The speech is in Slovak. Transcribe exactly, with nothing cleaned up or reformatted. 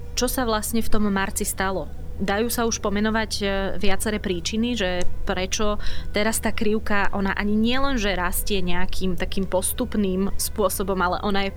Čo sa vlastne v tom marci stalo? Dajú sa už pomenovať viaceré príčiny, že prečo teraz tá krivka, ona ani nie len, že rastie nejakým takým postupným spôsobom, ale ona je